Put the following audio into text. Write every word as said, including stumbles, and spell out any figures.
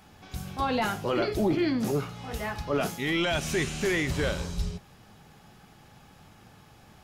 Hola. Hola. Uy. Hola. Hola. Las estrellas.